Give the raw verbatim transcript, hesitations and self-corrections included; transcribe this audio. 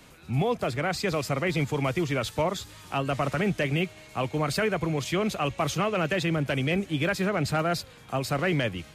Moltes gràcies als serveis informatius i d'esports, al departament tècnic, al comercial i de promocions, al personal de neteja i manteniment i gràcies avançades al servei mèdic.